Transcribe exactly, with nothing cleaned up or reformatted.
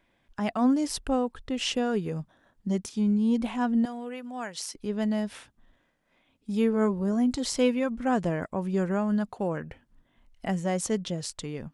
I only spoke to show you that you need have no remorse, even if you were willing to save your brother of your own accord, as I suggest to you.